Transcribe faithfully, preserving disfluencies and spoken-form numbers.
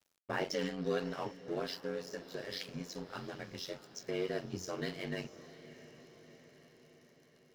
Weiterhin wurden auch Vorstöße zur Erschließung anderer Geschäftsfelder wie Sonnenenergie